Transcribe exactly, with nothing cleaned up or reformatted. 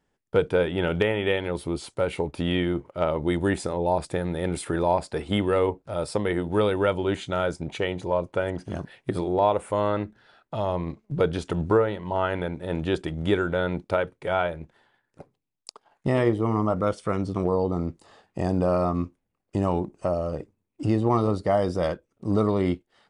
But, uh, you know, Danny Daniels was special to you. Uh, we recently lost him. The industry lost a hero, uh, somebody who really revolutionized and changed a lot of things. Yeah. He was a lot of fun, um, but just a brilliant mind and, and just a get-her-done type guy. And yeah, he's one of my best friends in the world. And, and um, you know, uh, he's one of those guys that literally